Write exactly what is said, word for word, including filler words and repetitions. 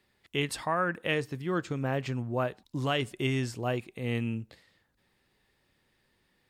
It's hard as the viewer to imagine what life is like in